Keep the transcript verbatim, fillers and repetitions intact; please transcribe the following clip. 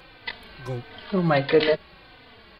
Go. Oh my goodness.